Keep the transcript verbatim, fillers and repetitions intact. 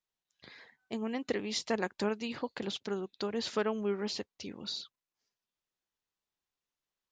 En una entrevista, el actor dijo que los productores fueron muy receptivos.